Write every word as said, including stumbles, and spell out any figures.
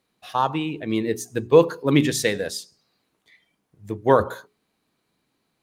hobby. I mean, it's the book. Let me just say this. The work